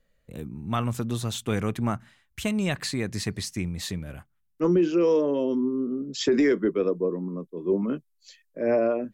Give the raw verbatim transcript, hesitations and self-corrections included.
Ε, μάλλον θέτοντας το ερώτημα, ποια είναι η αξία της επιστήμης σήμερα? Νομίζω σε δύο επίπεδα μπορούμε να το δούμε. Ε,